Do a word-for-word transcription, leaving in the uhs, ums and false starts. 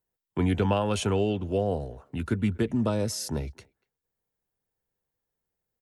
When you demolish an old wall, you could be bitten by a snake.